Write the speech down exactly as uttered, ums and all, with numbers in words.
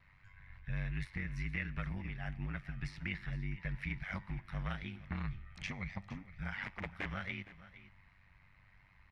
الأستاذ زيدان البرهومي العد منفذ بالسبيخة لتنفيذ حكم قضائي. شو الحكم؟ حكم قضائي